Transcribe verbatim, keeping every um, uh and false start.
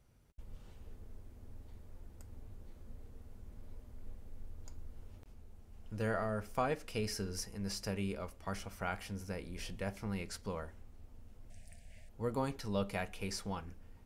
There are five cases in the study of partial fractions that you should definitely explore. We're going to look at case one,